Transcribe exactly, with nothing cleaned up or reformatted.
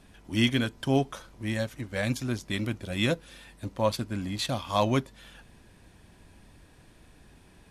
We're going to talk, we have evangelist Denver Dreyer and Pastor Delisha Howard.